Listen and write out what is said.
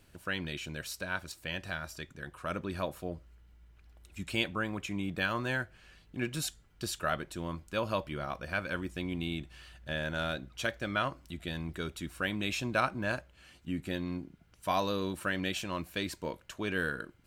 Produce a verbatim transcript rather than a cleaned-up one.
Frame Nation. Their staff is fantastic. They're incredibly helpful. If you can't bring what you need down there, you know, just describe it to them. They'll help you out. They have everything you need. And uh, check them out. You can go to frame nation dot net. You can follow Frame Nation on Facebook, Twitter,